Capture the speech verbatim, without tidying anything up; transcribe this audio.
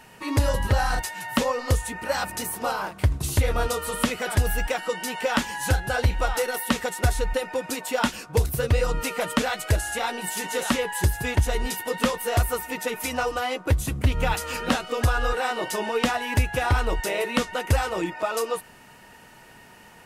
Pijmy od lat, wolność i prawdy smak. Siemano, co słychać? Muzyka chodnika, żadna lipa, teraz słychać nasze tempo bycia. Bo chcemy oddychać, brać garściami z życia się przyzwyczaj, nic po drodze, a zazwyczaj finał na em pe trzy plikach. Lato mano rano, to moja liryka, ano period nagrano i palono.